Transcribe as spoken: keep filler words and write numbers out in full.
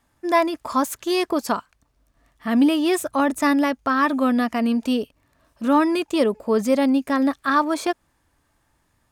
आम्दानी खस्किएको छ! हामीले यस अडचानलाई पार गर्नाका निम्ति रणनीतिहरू खोजेर निकाल्न आवश्यक